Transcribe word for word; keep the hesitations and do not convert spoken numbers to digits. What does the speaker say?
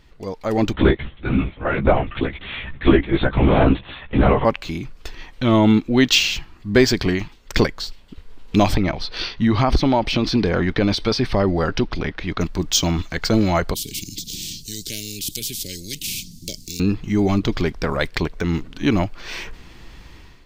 Well, I want to click, then write it down. Click. Click is a command in our hotkey, um, which basically clicks. Nothing else. You have some options in there. You can specify where to click. You can put some X and Y positions. You can specify which button you want to click, the right click, them, you know.